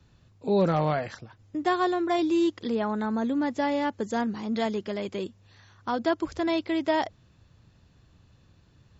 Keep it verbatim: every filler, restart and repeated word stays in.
او راوایخله. دغه لومړی لیک له یو نامعلومه ځایه په ځان مهین را لېږلی دی او دا پوښتنه یې کړې ده